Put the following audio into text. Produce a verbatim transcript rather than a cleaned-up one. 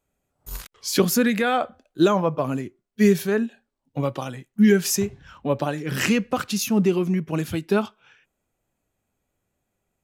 Sur ce, les gars, là, on va parler P F L, on va parler U F C, on va parler répartition des revenus pour les fighters.